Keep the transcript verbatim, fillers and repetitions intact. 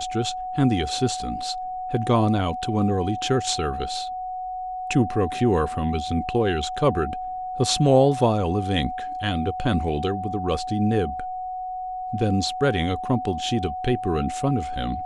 mistress and the assistants had gone out to an early church service to procure from his employer's cupboard a small vial of ink and a penholder with a rusty nib. Then, spreading a crumpled sheet of paper in front of him,